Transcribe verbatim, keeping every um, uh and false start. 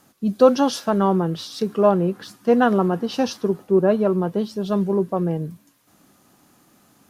I tots els fenòmens ciclònics tenen la mateixa estructura i el mateix desenvolupament.